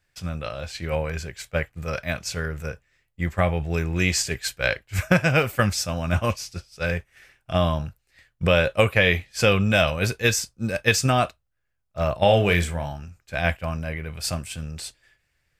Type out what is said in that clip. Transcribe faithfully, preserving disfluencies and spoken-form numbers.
listening to us, you always expect the answer that you probably least expect from someone else to say. Um, but okay, so no, it's it's it's not uh, always wrong to act on negative assumptions.